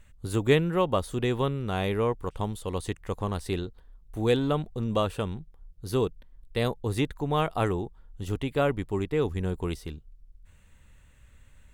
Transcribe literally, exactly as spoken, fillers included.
যোগেন্দ্ৰ বাসুদেৱন নাইৰৰ প্ৰথম চলচ্চিত্ৰখন আছিল পুৱেল্লম উন বসম, য'ত তেওঁ অজিত কুমাৰ আৰু জ্যোতিকাৰ বিপৰীতে অভিনয় কৰিছিল।